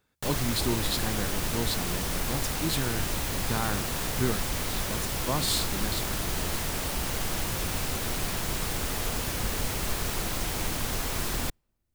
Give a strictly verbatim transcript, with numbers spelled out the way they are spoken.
Ook de historische schijnwerper van de doolsamenleving. Wat is er daar gebeurd? Wat was de Messias?